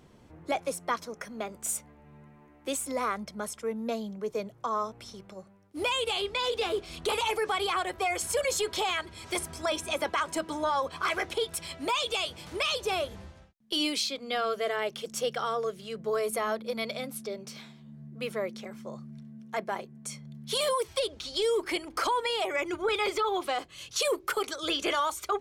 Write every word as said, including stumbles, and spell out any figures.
Let this battle commence. This land must remain within our people. Mayday! Mayday! Get everybody out of there as soon as you can! This place is about to blow! I repeat, Mayday! Mayday! You should know that I could take all of you boys out in an instant. Be very careful. I bite. You think you can come here and win us over? You couldn't lead an arse to